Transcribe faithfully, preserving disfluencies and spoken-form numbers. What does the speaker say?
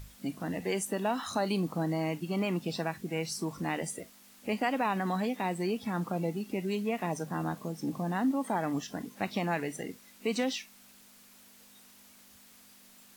میکنه، به اصطلاح خالی میکنه، دیگه نمیکشه وقتی بهش سوخت نرسه. بهتره برنامه‌های غذایی کم کالری که روی یه غذا تمرکز میکنن رو فراموش کنید و کنار بذارید. به جاش